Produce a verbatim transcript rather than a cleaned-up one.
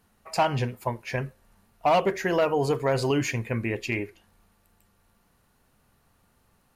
For the arctangent function, arbitrary levels of resolution can be achieved.